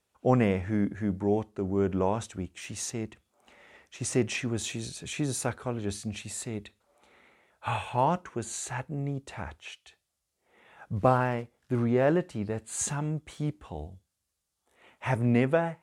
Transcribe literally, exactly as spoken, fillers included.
One, who who brought the word last week, she said, she said she was she's she's a psychologist, and she said her heart was suddenly touched by the reality that some people have never